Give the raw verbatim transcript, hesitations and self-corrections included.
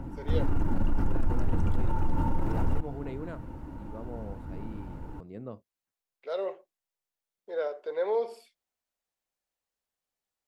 Sería. ¿La hacemos una y una? Y vamos ahí respondiendo. Claro. Mira, tenemos